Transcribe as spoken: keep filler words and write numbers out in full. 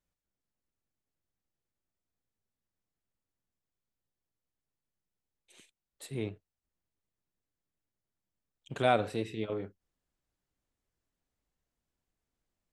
Sí, claro, sí, sí, obvio.